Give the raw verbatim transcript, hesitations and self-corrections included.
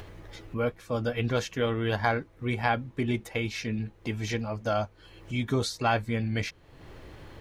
Worked for the Industrial Reha- Rehabilitation Division of the Yugoslavian Mission.